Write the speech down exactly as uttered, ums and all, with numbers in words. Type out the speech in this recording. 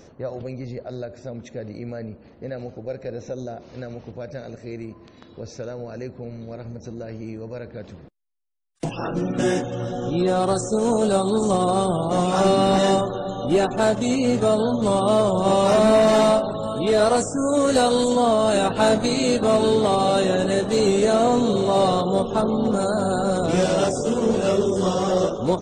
ya ubangiji Allah ka samu cika da imani. Ina muku barka da sallah, ina muku fatan alkhairi. Wassalamu alaikum wa rahmatullahi wa barakatuh. يا رسول الله يا حبيب الله يا رسول الله يا حبيب الله يا نبي الله محمد يا رسول الله